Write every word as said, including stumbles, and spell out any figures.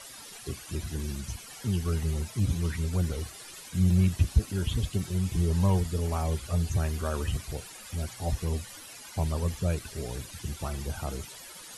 it, it means any version of any version of Windows, you need to put your system into a mode that allows unsigned driver support. And that's also on my website, or you can find how to